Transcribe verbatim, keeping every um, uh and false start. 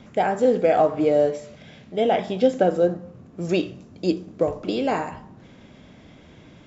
the answer is very obvious then like he just doesn't read it properly lah